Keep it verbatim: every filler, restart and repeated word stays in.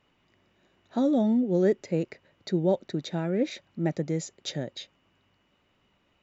how long will it take to walk to Charis Methodist Church?